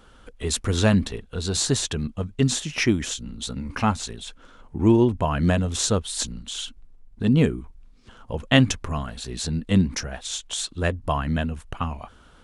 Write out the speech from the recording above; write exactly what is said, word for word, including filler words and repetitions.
is presented as a system of institutions and classes ruled by men of substance. The new, of enterprises and interests led by men of power.